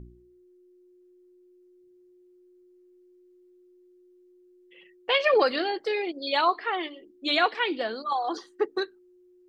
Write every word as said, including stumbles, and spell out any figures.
但是我觉得就是也要看也要看人了。